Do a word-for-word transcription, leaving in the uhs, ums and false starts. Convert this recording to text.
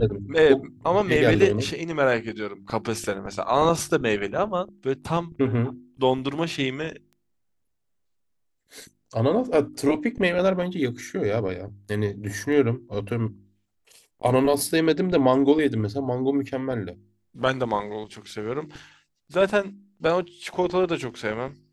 E, Çok ama şey geldi meyveli onu. şeyini merak ediyorum, kapasiteni mesela. Ananas da meyveli ama böyle tam Hı hı. dondurma şeyimi. Ananas, a, tropik meyveler bence yakışıyor ya bayağı. Yani düşünüyorum. Atıyorum, ananas da yemedim de mangolu yedim mesela. Mango mükemmeldi. Ben de mangolu çok seviyorum. Zaten ben o çikolataları da çok sevmem.